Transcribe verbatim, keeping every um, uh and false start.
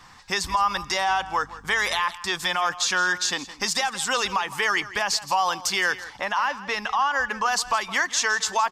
His mom and dad were very active in our church, and his dad was really my very best volunteer. And I've been honored and blessed by your church watching